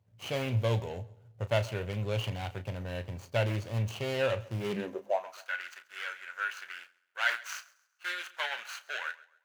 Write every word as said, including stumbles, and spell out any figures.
Shane Vogel, professor of English and African American Studies and chair of Theater and Performing Studies at Yale University, writes, Hugh's poem Sport